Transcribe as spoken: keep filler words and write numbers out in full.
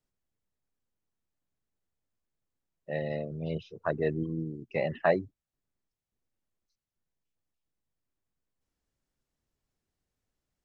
آه ماشي، الحاجة دي كائن حي؟